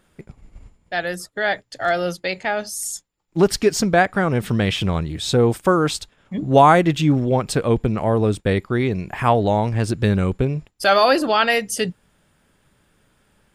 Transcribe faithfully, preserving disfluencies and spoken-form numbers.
That is correct. Arlo's Bakehouse. Let's get some background information on you. So first, mm-hmm. why did you want to open Arlo's Bakery, and how long has it been open? So I've always wanted to